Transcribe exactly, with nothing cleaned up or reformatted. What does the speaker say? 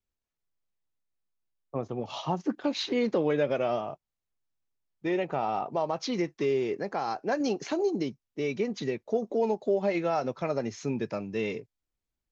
そうなんですよ。もう恥ずかしいと思いながら、で、なんか、まあ街に出て、なんか何人、さんにんで行って、現地で高校の後輩があのカナダに住んでたんで、